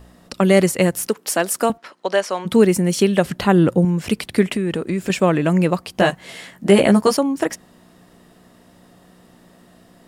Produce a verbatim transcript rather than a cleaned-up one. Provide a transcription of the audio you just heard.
Aleris er et stort selskap, og det som Tori sine kilder forteller om fryktkultur og uforsvarlig lange vakter, det er noe som for eksempel